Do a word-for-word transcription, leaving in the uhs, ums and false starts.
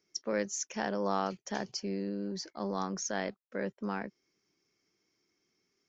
Sports Catalog tattoos alongside Birthmark.